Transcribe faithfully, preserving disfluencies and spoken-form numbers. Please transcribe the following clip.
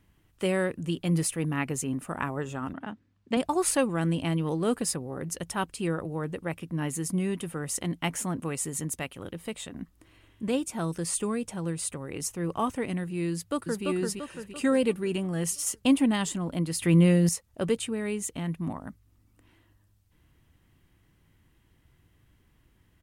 They're the industry magazine for our genre. They also run the annual Locus Awards, a top-tier award that recognizes new, diverse, and excellent voices in speculative fiction. They tell the storyteller's stories through author interviews, book reviews, book reviews, curated reading lists, international industry news, obituaries, and more.